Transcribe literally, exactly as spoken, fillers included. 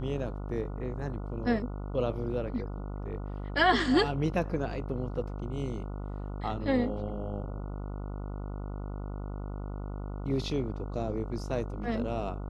見えなくて、え、何このトラブルだらけだと思って、ああ、見たくないと思った時に、あのー、YouTube とかウェブサイト見たら、